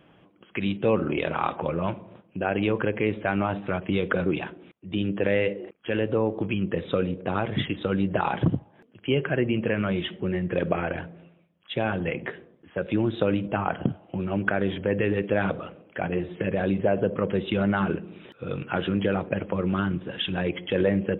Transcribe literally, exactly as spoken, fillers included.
scriitorului era acolo, dar eu cred că este a noastră a fiecăruia. Dintre cele două cuvinte, solitar și solidar, fiecare dintre noi își pune întrebarea, ce aleg? Să fiu un solitar, un om care își vede de treabă, care se realizează profesional, ajunge la performanță și la excelență